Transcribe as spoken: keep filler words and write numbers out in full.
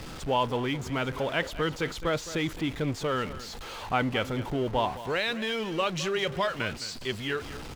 while the league's medical experts express safety concerns. I'm Gethin Coolbaugh. Brand new luxury apartments. If you're